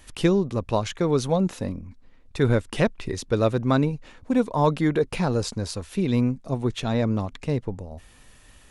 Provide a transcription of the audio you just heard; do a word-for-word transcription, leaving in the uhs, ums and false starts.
Killed Laploshka was one thing. To have kept his beloved money would have argued a callousness of feeling of which I am not capable.